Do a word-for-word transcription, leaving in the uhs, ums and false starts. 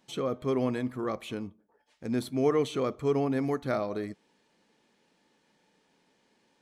shall I put on incorruption, and this mortal shall I put on immortality.